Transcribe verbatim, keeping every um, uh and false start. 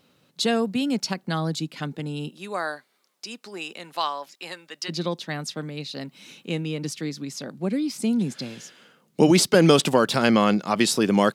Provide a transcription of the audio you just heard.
Joe, being a technology company, you are deeply involved in the digital transformation in the industries we serve. What are you seeing these days? Well, we spend most of our time on, obviously, the market